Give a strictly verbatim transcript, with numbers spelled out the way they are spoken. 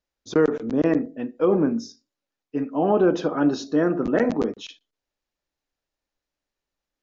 observe men and omens in order to understand the language?